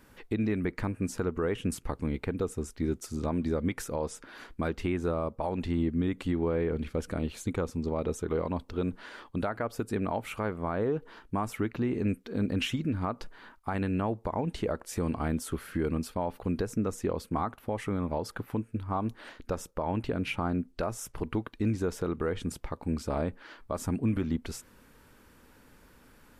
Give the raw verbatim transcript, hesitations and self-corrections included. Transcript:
in den bekannten Celebrations-Packungen. Ihr kennt das, das ist diese zusammen, dieser Mix aus Malteser, Bounty, Milky Way und ich weiß gar nicht, Snickers und so weiter ist da glaube ich auch noch drin. Und da gab es jetzt eben einen Aufschrei, weil Mars Wrigley in, in, entschieden hat, eine No-Bounty-Aktion einzuführen. Und zwar aufgrund dessen, dass sie aus Marktforschungen herausgefunden haben, dass Bounty anscheinend das Produkt in dieser Celebrations-Packung sei, was am unbeliebtesten